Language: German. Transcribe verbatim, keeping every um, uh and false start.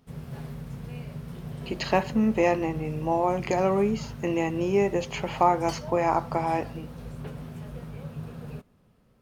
Die Treffen werden in den Mall Galleries in der Nähe des Trafalgar Square abgehalten.